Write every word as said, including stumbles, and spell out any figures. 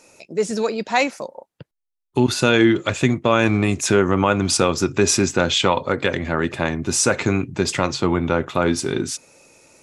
This is what you pay for. Also, I think Bayern need to remind themselves that this is their shot at getting Harry Kane. The second this transfer window closes,